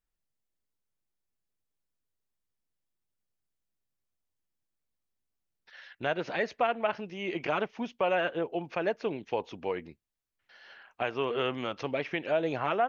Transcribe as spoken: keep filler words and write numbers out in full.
Na, das Eisbaden machen die äh, gerade Fußballer, äh, um Verletzungen vorzubeugen. Also ähm, zum Beispiel in Erling Haaland.